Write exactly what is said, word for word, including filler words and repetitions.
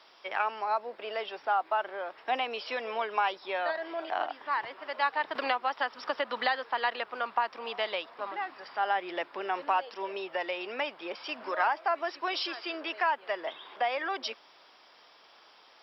Am avut prilejul să apar în emisiuni mult mai... Dar în monitorizare se vedea clar că dumneavoastră a spus că se dublează salariile până în patru mii de lei. Dublează salariile până în patru mii de lei, în medie, sigur. Asta vă spun și sindicatele. Dar e logic.